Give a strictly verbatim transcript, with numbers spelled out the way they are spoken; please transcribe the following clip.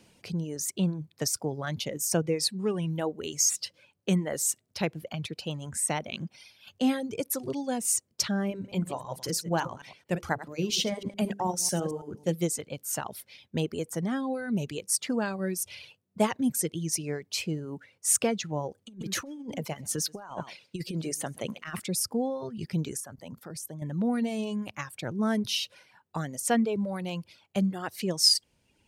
can use in the school lunches. So there's really no waste in this type of entertaining setting. And it's a little less time involved as well. The preparation and also the visit itself. Maybe it's an hour, maybe it's two hours. That makes it easier to schedule in between events as well. You can do something after school. You can do something first thing in the morning, after lunch, on a Sunday morning, and not feel